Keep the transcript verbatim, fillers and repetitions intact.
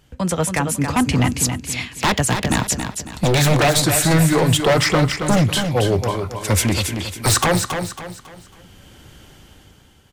unseres ganzen Kontinents. Weiter sagt Merz. In diesem Geiste fühlen wir uns Deutschland und Europa verpflichtet. Es kommt,